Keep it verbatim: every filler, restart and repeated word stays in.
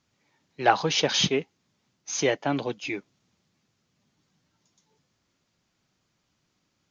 La rechercher, c'est atteindre Dieu.